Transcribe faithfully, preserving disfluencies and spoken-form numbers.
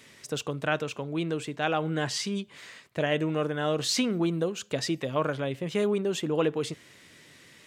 estos contratos con Windows y tal, aún así traer un ordenador sin Windows, que así te ahorras la licencia de Windows y luego le puedes